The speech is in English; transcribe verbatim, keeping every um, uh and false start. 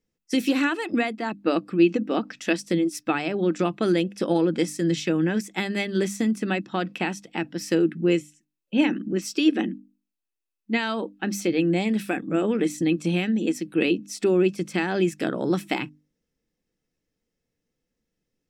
So if you haven't read that book, read the book, Trust and Inspire. We'll drop a link to all of this in the show notes, and then listen to my podcast episode with him, with Stephen. Now, I'm sitting there in the front row listening to him. He has a great story to tell. He's got all the facts.